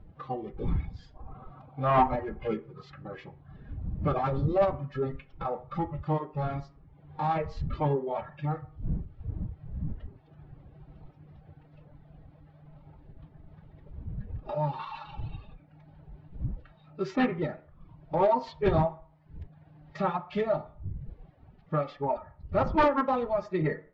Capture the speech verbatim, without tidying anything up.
cola glass. No, I'm not going to pay for this commercial. But I love to drink out of Coca-Cola glass, ice cold water. Can I? Oh. Let's say it again. All spill, top kill. Fresh water. That's what everybody wants to hear.